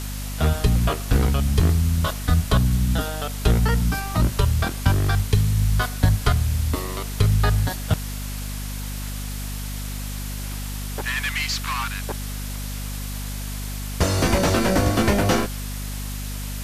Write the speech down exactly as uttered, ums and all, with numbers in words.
Enemy spotted.